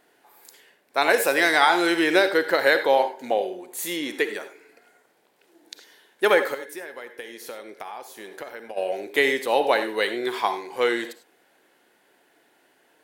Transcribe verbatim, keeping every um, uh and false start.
但喺神嘅眼裏邊咧，佢卻係一個無知的人，因為佢只係為地上打算，卻係忘記咗為永恆去。